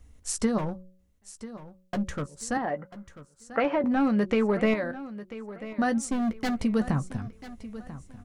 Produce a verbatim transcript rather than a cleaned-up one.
Still, Still, Mud Turtle said, they had known that they were there. Mud seemed empty without them.